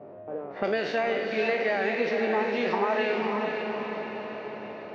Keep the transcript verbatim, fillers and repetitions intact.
समय से ये लेके आए कि श्रीमान जी हमारे